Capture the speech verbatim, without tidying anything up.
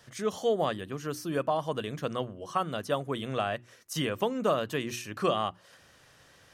之后啊，也就是四月八号的凌晨呢，武汉呢将会迎来解封的这一时刻啊。